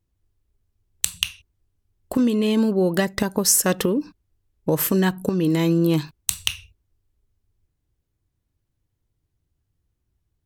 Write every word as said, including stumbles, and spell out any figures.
kkumi n'emu bw'ogattako ssatu ofuna kkumi na nnya.